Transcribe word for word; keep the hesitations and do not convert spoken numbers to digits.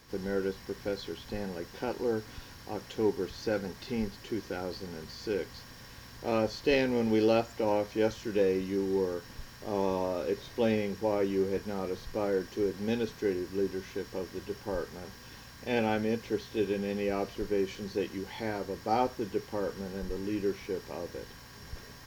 Emeritus Professor Stanley Cutler, October seventeenth, two thousand six. Uh, Stan, when we left off yesterday, you were uh, explaining why you had not aspired to administrative leadership of the department. And I'm interested in any observations that you have about the department and the leadership of it.